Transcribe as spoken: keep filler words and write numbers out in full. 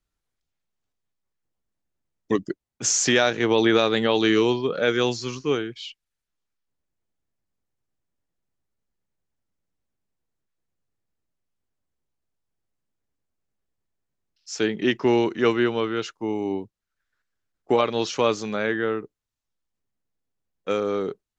Porque se há rivalidade em Hollywood, é deles os dois. Sim, e que o- eu vi uma vez que o, que o Arnold Schwarzenegger, uh,